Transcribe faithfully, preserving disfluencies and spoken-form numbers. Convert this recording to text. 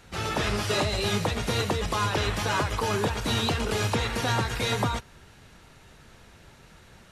Vente y vente de vareta con la tía Enriqueta que va